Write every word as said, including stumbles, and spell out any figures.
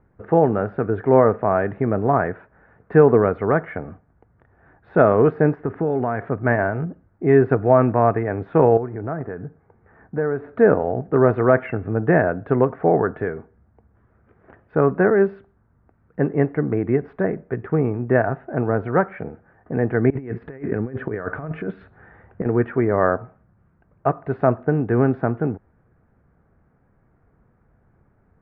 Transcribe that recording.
the fullness of his glorified human life till the resurrection. So, since the full life of man is of one body and soul united, there is still the resurrection from the dead to look forward to. So there is an intermediate state between death and resurrection, an intermediate state in which we are conscious, in which we are up to something, doing something.